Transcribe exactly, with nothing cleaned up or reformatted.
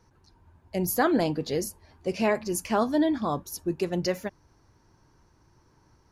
In some languages, the characters Calvin and Hobbes were given different